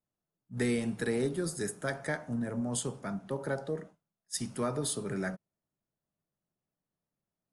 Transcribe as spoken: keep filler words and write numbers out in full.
De entre ellos destaca un hermoso Pantocrátor situado sobre la